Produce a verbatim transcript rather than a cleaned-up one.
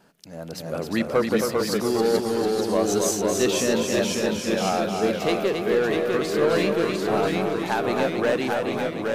And a, and a repurposed school, as well as this position, and, and uh, they take it very personally, um, having it ready, having it ready.